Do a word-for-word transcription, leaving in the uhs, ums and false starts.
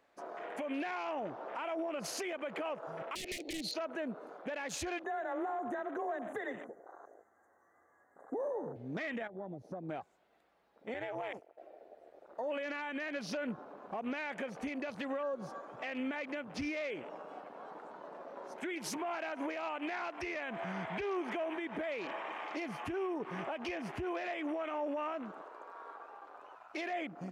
From now, I don't want to see it because I may do something that I should have done a long time ago and finished it. Woo, man, that woman's something else. Anyway, Ole and Ian Anderson, America's Team Dusty Rhodes, and Magnum T A. Street smart as we are, now then, dude's gonna be paid. It's two against two, it ain't one-on-one. It ain't